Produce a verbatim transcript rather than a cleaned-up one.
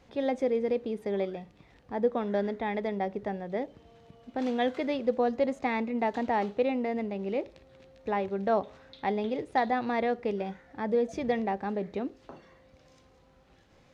ബാക്കിയുള്ള ചെറിയ ചെറിയ പീസുകളില്ലേ അത് കൊണ്ടുവന്നിട്ടാണ് ഇത് ഉണ്ടാക്കി തന്നത്. അപ്പോൾ നിങ്ങൾക്കിത് ഇതുപോലത്തെ ഒരു സ്റ്റാൻഡ് ഉണ്ടാക്കാൻ താല്പര്യം ഉണ്ടെന്നുണ്ടെങ്കിൽ പ്ലൈവുഡോ അല്ലെങ്കിൽ സാധാ മരമൊക്കെ ഇല്ലേ അത് വെച്ച് ഇത് ഉണ്ടാക്കാൻ പറ്റും.